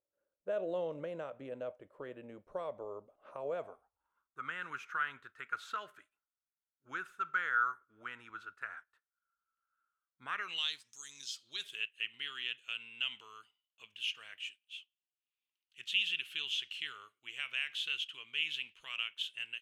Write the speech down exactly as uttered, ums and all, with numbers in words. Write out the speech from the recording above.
That alone may not be enough to create a new proverb. However, the man was trying to take a selfie with the bear when he was attacked. Modern life brings with it a myriad, a number of distractions. It's easy to feel secure. We have access to amazing products and